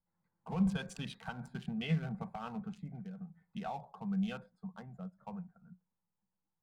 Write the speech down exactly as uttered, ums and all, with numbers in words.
Grundsätzlich kann zwischen mehreren Verfahren unterschieden werden, die auch kombiniert zum Einsatz kommen können.